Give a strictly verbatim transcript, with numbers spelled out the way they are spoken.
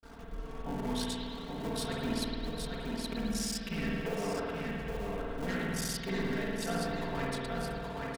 Almost, almost like he's, almost like he's been skinned or, skinned or wearing skin that doesn't quite, doesn't quite